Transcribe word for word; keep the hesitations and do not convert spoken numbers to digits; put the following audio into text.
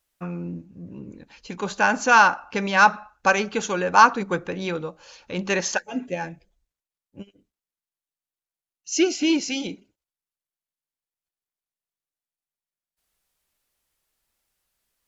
mh, circostanza che mi ha parecchio sollevato in quel periodo. È interessante anche. Mm. Sì, sì, sì.